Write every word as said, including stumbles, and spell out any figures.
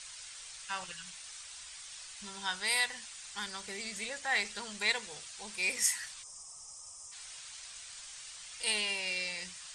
Ah, bueno. Vamos a ver. Ah, no, qué difícil está esto. ¿Es un verbo o qué es? Eh,